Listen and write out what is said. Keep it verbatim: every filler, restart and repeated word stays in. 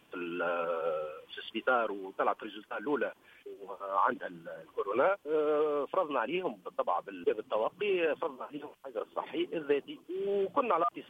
في السبيطار وطلعت الريزلتا الاولى وعندها الكورونا، فرضنا عليهم بالطبع بالتوقي، فرضنا عليهم الحجر الصحي الذاتي، وكنا على اتصال